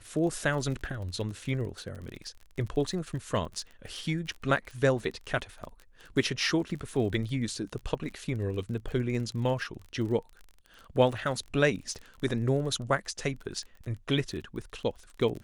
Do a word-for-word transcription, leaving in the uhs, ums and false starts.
four thousand pounds on the funeral ceremonies, importing from France a huge black velvet catafalque, which had shortly before been used at the public funeral of Napoleon's Marshal Duroc, while the house blazed with enormous wax tapers and glittered with cloth of gold.